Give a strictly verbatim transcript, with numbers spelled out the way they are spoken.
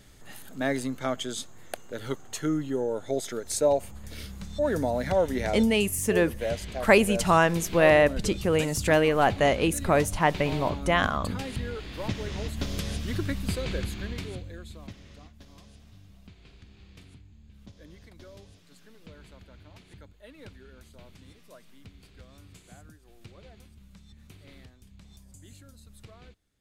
magazine pouches that hook to your holster itself or your MOLLE, however you have it. In these sort of vest, crazy times where, particularly in Australia, like the East Coast had been locked down. You can pick this up at screaming eagle airsoft dot com. And you can go to screaming eagle airsoft dot com, pick up any of your airsoft needs, like B Bs, guns, batteries, or whatever. And be sure to subscribe.